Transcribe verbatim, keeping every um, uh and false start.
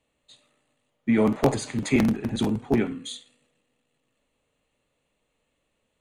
Beyond what is contained in his own poems.